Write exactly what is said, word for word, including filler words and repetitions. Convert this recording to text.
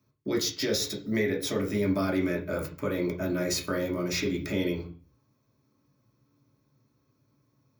which just made it sort of the embodiment of putting a nice frame on a shitty painting.